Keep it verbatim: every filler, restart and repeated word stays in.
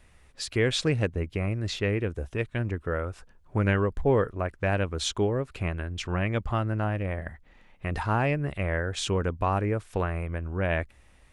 Scarcely had they gained the shade of the thick undergrowth when a report like that of a score of cannons rang upon the night air, and high in the air soared a body of flame and wreck